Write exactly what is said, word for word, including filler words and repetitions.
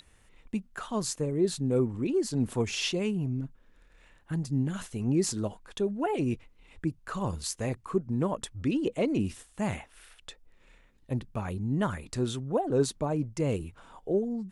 because there is no reason for shame, and nothing is locked away, because there could not be any theft. And by night as well as by day, all